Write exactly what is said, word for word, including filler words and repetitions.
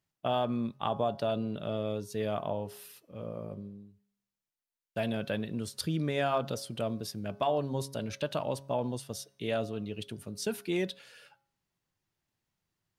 ähm, aber dann äh, sehr auf ähm, deine, deine Industrie mehr, dass du da ein bisschen mehr bauen musst, deine Städte ausbauen musst, was eher so in die Richtung von Civ geht.